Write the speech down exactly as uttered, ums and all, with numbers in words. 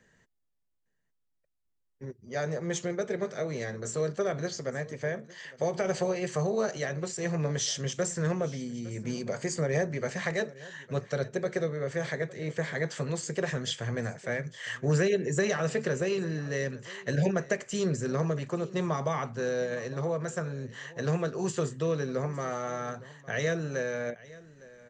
يعني مش من بدري موت قوي يعني، بس هو اللي طلع بنفس بناتي فاهم. فهو بتاع ده، فهو ايه، فهو يعني بص ايه، هم مش مش بس ان هم بي بيبقى في سيناريوهات، بيبقى في حاجات مترتبه كده، وبيبقى فيها حاجات ايه، في حاجات في النص كده احنا مش فاهمينها فاهم. وزي ال- زي على فكره زي ال- اللي هم التاك تيمز، اللي هم بيكونوا اتنين مع بعض، آه، اللي هو مثلا اللي هم الاوسوس دول، اللي هم عيال